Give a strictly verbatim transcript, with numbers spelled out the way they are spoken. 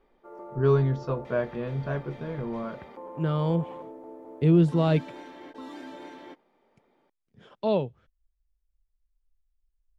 Reeling yourself back in type of thing, or what? No. It was like... Oh.